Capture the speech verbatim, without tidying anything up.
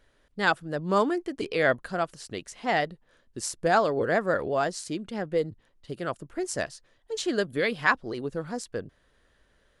Now, from the moment that the Arab cut off the snake's head, the spell or whatever it was seemed to have been taken off the princess, and she lived very happily with her husband.